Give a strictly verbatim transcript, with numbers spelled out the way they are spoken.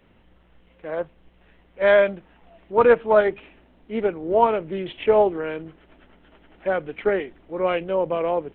Okay? And what if, like, even one of these children have the trait? What do I know about all the